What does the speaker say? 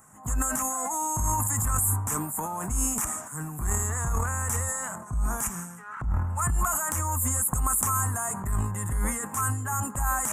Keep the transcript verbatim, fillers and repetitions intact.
You don't know who fi just them phony and where were they? One bag of new face come a smile like them did rate man long time.